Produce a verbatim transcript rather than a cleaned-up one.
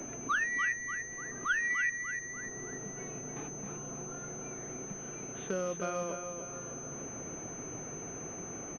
So about